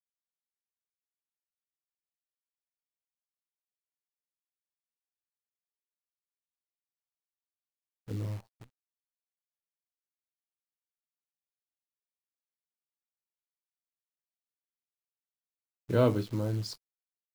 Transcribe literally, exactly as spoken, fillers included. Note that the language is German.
Genau. Ja, aber ich meine, es